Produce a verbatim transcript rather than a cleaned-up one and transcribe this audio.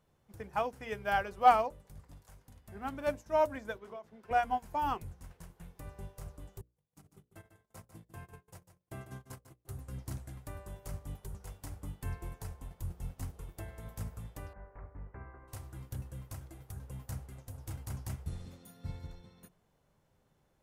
Something healthy in there as well. Remember them strawberries that we got from Claremont Farm?